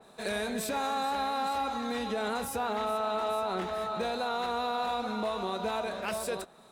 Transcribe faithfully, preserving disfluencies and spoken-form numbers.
امشب میگه حسن دلم با مادر